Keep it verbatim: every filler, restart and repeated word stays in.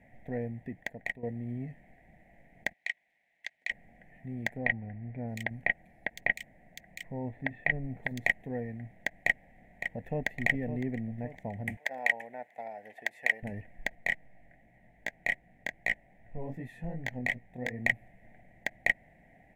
เทรนติดกับตัวนี้นี่ก็เหมือนกัน position constraint ขอโทษทีที่อันนี้เป็น Mac สองพันเก้าหน้าตาจะเฉยๆหน่อย position constraint